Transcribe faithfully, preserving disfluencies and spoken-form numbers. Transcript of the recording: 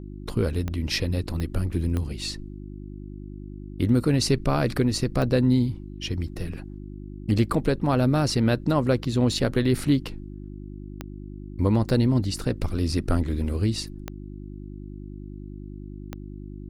entre eux à l'aide d'une chaînette en épingle de nourrice. « Il ne me connaissait pas, il ne connaissait pas Danny, gémit-elle. Il est complètement à la masse et maintenant, voilà qu'ils ont aussi appelé les flics. » Momentanément distrait par les épingles de nourrice,